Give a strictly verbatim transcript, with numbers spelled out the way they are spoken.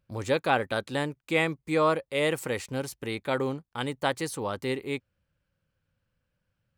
म्हज्या कार्टांतल्यान Campure air freshener spray काडून आनी ताचे सुवातेर एक